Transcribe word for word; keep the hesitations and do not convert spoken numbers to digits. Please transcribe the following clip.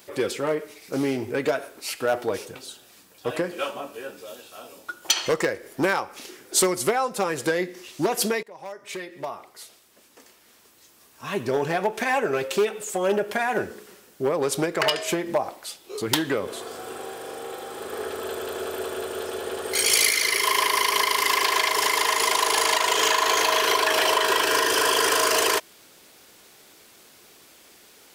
this, right? I mean, they got scrap like this. Okay? I my bins, I, I don't. Okay, now, so it's Valentine's Day. Let's make a heart-shaped box. I don't have a pattern. I can't find a pattern. Well, let's make a heart-shaped box. So here goes.